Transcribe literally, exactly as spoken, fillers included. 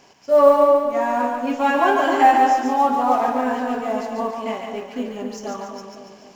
So, yeah, if I want to have a small dog, I'm going to have a small cat. They clean themselves.